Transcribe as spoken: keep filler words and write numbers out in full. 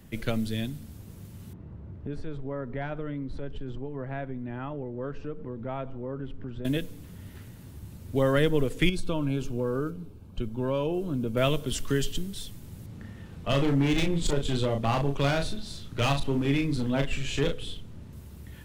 He comes in. This is where gatherings such as what we're having now, where worship, where God's Word is presented, we're able to feast on His Word, to grow and develop as Christians. Other meetings such as our Bible classes, gospel meetings and lectureships,